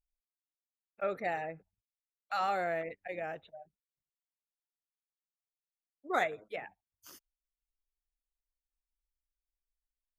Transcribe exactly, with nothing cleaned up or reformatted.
Okay. Alright, I gotcha. Right, yeah.